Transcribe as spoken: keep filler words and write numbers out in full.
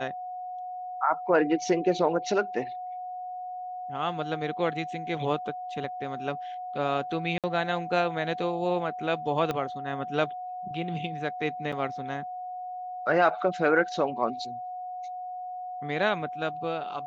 है। आपको अरिजीत सिंह के सॉन्ग अच्छे लगते हैं? हाँ मतलब मेरे को अरिजीत सिंह के बहुत अच्छे लगते हैं मतलब अ, तुम ही हो गाना उनका मैंने तो वो मतलब बहुत बार सुना है मतलब गिन भी नहीं सकते इतने बार सुना है। भाई आपका फेवरेट सॉन्ग कौन सा है? मेरा मतलब अब